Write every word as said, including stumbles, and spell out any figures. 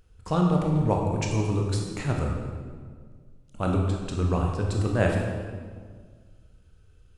I climbed up on the rock which overlooks the cavern. I looked to the right and to the left.